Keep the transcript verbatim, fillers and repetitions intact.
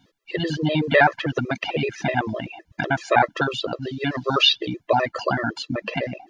It is named after the Mackay family, benefactors of the University by Clarence Mackay.